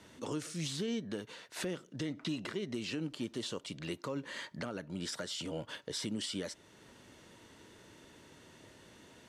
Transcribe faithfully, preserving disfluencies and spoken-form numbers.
refusé de faire, d'intégrer des jeunes qui étaient sortis de l'école dans l'administration sénoussia.